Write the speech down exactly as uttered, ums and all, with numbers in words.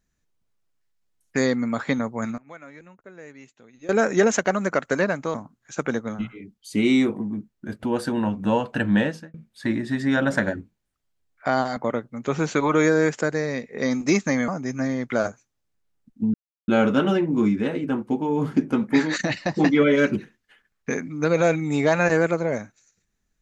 Sí, me imagino, bueno. Bueno, yo nunca la he visto. Ya la, ya la sacaron de cartelera en todo, esa película. Y sí, u- estuvo hace unos dos, tres meses. Sí, sí, sí, ya la sacaron. Ah, correcto. Entonces seguro ya debe estar eh, en Disney, ¿no? Disney Plus. La verdad no tengo idea y tampoco, tampoco como que vaya a verla. Eh, No me da ni ganas de verla otra vez.